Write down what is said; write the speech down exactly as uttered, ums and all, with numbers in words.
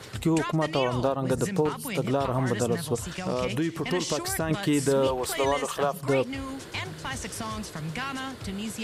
ترکیه حکومت او همدارنګه د پوز تګلار هم بدل شو. دوی په ټول پاکستان کې د وسلوالو خلاف د